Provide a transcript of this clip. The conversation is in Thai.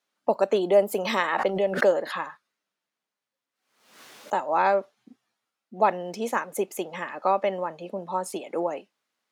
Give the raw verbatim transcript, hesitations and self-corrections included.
ปกติเดือนสิงหาเป็นเดือนเกิดค่ะแต่ว่าวันที่สามสิบสิงหาก็เป็นวันที่คุณพ่อเสียด้วย